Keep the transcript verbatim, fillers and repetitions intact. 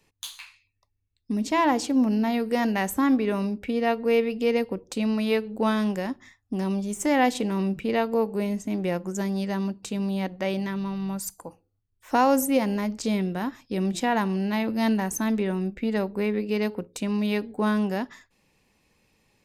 Mukyala ki Munnayuganda asambira omupiira gw'ebigere ku ttiimu y'eggwanga nga mu kiseera kino omupiira gwe ogw'ensimbi aguzannyira mu ttiimu ya Dynamo Moscow? Fauzia Najjemba ye mukyala Munnayuganda asambira omupiira ogw'ebigere ku ttiimu y'eggwanga